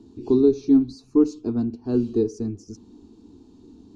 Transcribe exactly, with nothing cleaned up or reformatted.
The Colosseum's first event held their census.